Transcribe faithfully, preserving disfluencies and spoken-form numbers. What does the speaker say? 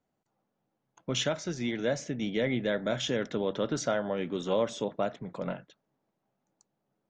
با شخص زیردست دیگری در بخش ارتباطات سرمایه‌گذار صحبت می‌کند